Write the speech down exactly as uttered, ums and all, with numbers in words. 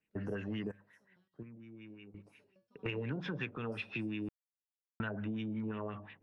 del Brasile. Oui, oui, oui, oui, oui. E non so se conosci Ronaldinho.